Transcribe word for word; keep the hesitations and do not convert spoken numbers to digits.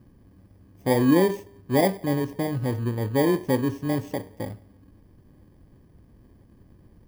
For years, waste management has been a very traditional sector.